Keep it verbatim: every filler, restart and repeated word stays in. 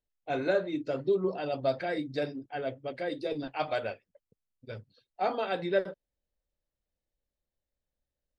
alladhi tadullu ala baqa'i janna ala baqa'i janna abadan. Amma adilat